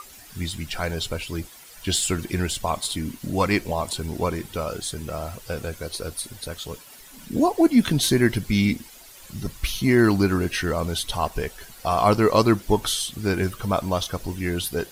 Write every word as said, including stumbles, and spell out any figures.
vis-a-vis China, especially, just sort of in response to what it wants and what it does. And uh, I think that's, that's, that's excellent. What would you consider to be the peer literature on this topic? Uh, are there other books that have come out in the last couple of years that